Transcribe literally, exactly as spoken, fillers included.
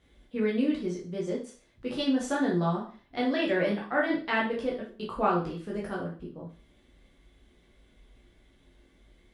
He renewed his visits, became a son-in-law, and later an ardent advocate of equality for the colored people.